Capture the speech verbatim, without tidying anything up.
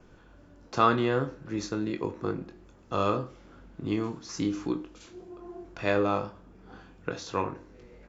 Tania recently opened A New Seafood Paella Restaurant